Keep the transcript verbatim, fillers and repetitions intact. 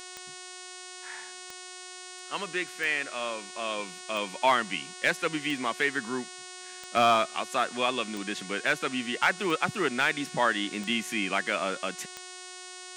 I'm a big fan of of of R and B. S W V is my favorite group. Uh, outside, well, I love New Edition, but S W V. I threw I threw a nineties party in D C, like a a. a t-